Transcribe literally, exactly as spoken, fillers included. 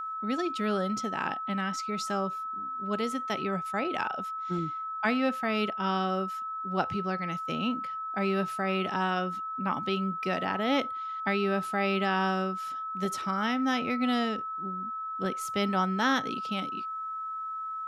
really drill into that and ask yourself, what is it that you're afraid of? Mm. Are you afraid of what people are going to think? Are you afraid of not being good at it? Are you afraid of the time that you're going to like spend on that, that you can't, you,